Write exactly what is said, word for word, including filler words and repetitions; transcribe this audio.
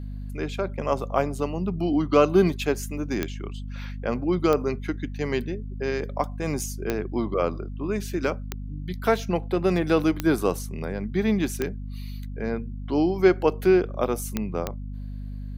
yaşarken aynı zamanda bu uygarlığın içerisinde de yaşıyoruz. Yani bu uygarlığın kökü temeli e, Akdeniz e, uygarlığı. Dolayısıyla birkaç noktadan ele alabiliriz aslında. Yani birincisi e, Doğu ve Batı arasında